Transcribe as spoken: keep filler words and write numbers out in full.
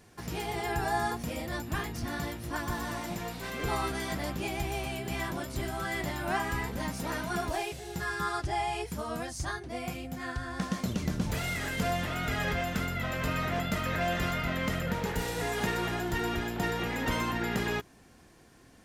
Sunday night.